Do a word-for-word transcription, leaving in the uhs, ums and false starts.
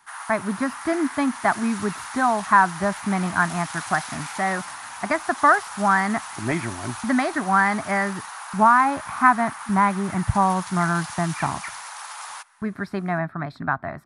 Right, we just didn't think that we would still have this many unanswered questions. So I guess the first one, the major one, the major one is, why haven't Maggie and Paul's murders been solved? We've received no information about those.